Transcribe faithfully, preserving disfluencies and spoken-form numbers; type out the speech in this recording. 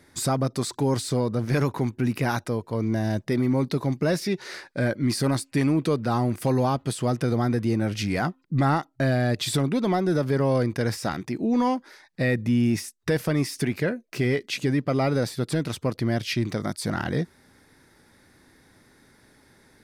sabato scorso davvero complicato con eh, temi molto complessi, eh, mi sono astenuto da un follow up su altre domande di energia, ma eh, ci sono due domande davvero interessanti. Uno è di Stephanie Stricker, che ci chiede di parlare della situazione dei trasporti merci internazionali.